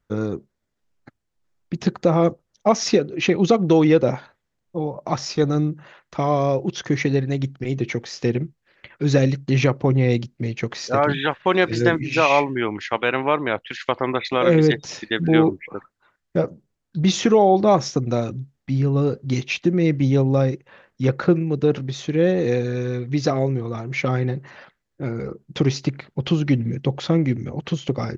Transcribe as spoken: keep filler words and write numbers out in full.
Ee, Bir tık daha Asya şey Uzak Doğu'ya da o Asya'nın ta uç köşelerine gitmeyi de çok isterim. Özellikle Japonya'ya gitmeyi çok Ya isterim. Japonya bizden Ee, vize ş- almıyormuş. Haberin var mı ya? Türk vatandaşları vizesiz evet, bu gidebiliyormuşlar. ya, bir süre oldu aslında. Bir yılı geçti mi? Bir yıla yakın mıdır bir süre? Ee, vize almıyorlarmış aynen. Ee, Turistik otuz gün mü? doksan gün mü? otuzdu